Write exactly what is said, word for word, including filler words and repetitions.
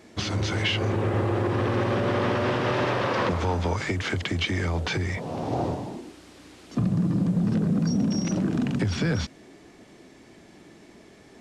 Sensation. The Volvo eight fifty G L T. If this